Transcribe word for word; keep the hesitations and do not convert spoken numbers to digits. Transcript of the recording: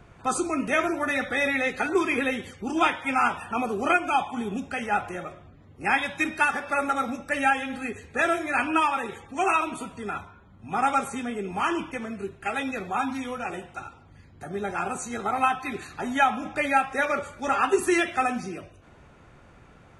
பசும்பொன் தேவருடைய பெயரிலே கல்லூரிகளை உருவாக்கினார் நமது உரங்கா புலி மூக்கையா தேவர். நியாயத்திற்காக பிறந்தவர் மூக்கையா என்று பேரறிஞர் அண்ணா அவரை புகழாரம் சுட்டினார். மறவர் சீமையின் மாணிக்கம் என்று கலைஞர் வாஞ்சியோடு அழைத்தார். தமிழக அரசியல் வரலாற்றில் ஐயா மூக்கையா தேவர் ஒரு அதிசய களஞ்சியம்.